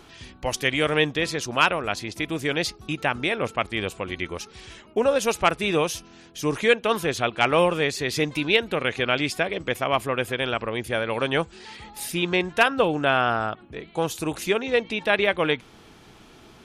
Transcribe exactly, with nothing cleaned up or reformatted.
Posteriormente se sumaron las instituciones y también los partidos políticos. Uno de esos partidos surgió entonces al calor de ese sentimiento regionalista que empezaba a florecer en la provincia de Logroño, cimentando una construcción identitaria colectiva